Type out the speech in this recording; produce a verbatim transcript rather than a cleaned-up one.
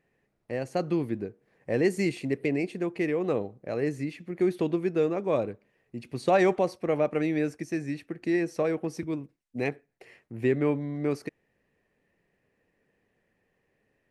É essa dúvida. Ela existe, independente de eu querer ou não. Ela existe porque eu estou duvidando agora. E, tipo, só eu posso provar pra mim mesmo que isso existe porque só eu consigo, né, ver meu, meus